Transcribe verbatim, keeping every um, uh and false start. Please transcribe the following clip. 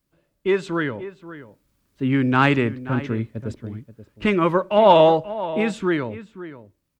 Israel. Israel. It's a united, united country, at this, country at this point. King over all, all Israel. Israel.